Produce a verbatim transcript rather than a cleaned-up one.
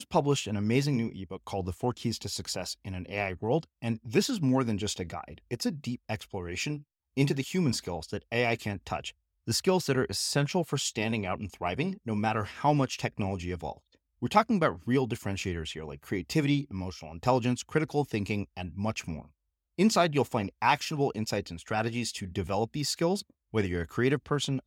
published an amazing new ebook called The Four Keys to Success in an A I World. And this is more than just a guide. It's a deep exploration into the human skills that A I can't touch, the skills that are essential for standing out and thriving, no matter how much technology evolves. We're talking about real differentiators here, like creativity, emotional intelligence, critical thinking, and much more. Inside, you'll find actionable insights and strategies to develop these skills, whether you're a creative person,